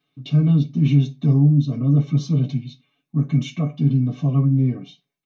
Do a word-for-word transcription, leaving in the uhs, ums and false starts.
Antennas, dishes, domes and other facilities were constructed in the following years.